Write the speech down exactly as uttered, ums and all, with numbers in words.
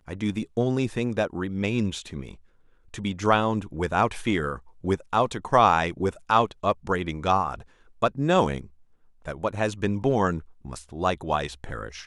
I do the only thing that remains to me, to be drowned without fear, without a cry, without upbraiding God, but knowing that what has been born must likewise perish.